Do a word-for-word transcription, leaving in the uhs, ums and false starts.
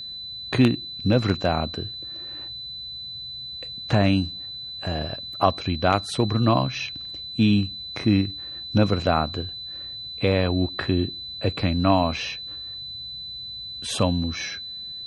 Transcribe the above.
que, na verdade, tem uh, autoridade sobre nós e que, na verdade, é o que a quem nós somos